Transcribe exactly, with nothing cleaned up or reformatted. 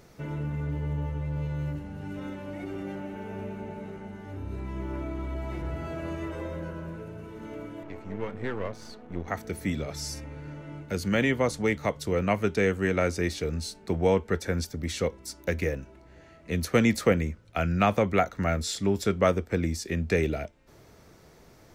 If you won't hear us, you'll have to feel us. As many of us wake up to another day of realizations, the world pretends to be shocked again. In twenty twenty, another black man slaughtered by the police in daylight.